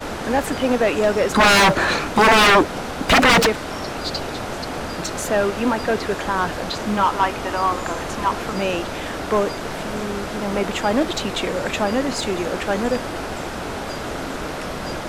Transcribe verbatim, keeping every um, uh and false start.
And that's the thing about yoga as well. You know, people are different. So you might go to a class and just not like it at all and go, it's not for me. But if you, you know, maybe try another teacher or try another studio or try another